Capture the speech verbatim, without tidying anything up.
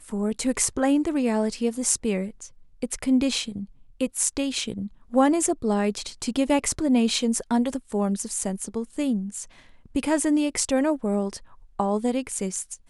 For to explain the reality of the spirit, its condition, its station, one is obliged to give explanations under the forms of sensible things, because in the external world all that exists